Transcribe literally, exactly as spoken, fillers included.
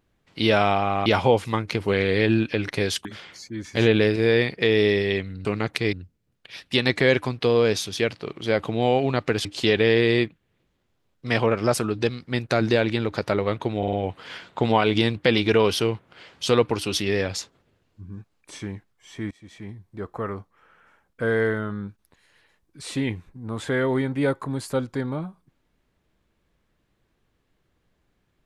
y a, y a Hoffman, que fue el, el que es Sí, sí, sí, el sí. L S D, eh, persona que tiene que ver con todo esto, ¿cierto? O sea, como una persona quiere mejorar la salud de- mental de alguien, lo catalogan como, como alguien peligroso solo por sus ideas. Ujú. Sí, sí, sí, sí, de acuerdo. Em, sí, no sé hoy en día cómo está el tema.